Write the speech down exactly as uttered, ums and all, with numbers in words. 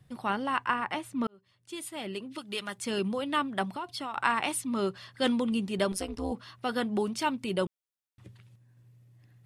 chứng khoán là a ét em chia sẻ lĩnh vực điện mặt trời mỗi năm đóng góp cho a ét em gần một nghìn tỷ đồng doanh thu và gần bốn trăm tỷ đồng.